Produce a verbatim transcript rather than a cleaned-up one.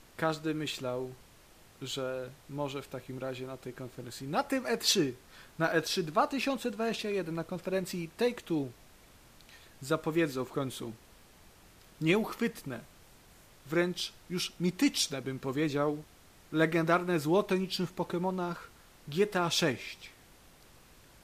każdy myślał, że może w takim razie na tej konferencji, na tym E trzy, na E trzy dwa tysiące dwudziestym pierwszym, na konferencji Take-Two zapowiedzą w końcu nieuchwytne, wręcz już mityczne, bym powiedział, legendarne złote niczym w Pokemonach G T A sześć.